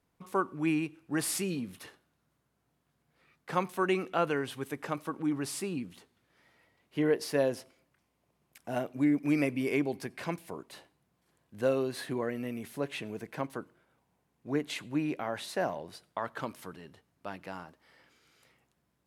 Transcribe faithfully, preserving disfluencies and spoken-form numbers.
comfort we received. Comforting others with the comfort we received. Here it says, uh, we, we may be able to comfort those who are in any affliction with a comfort which we ourselves are comforted by God.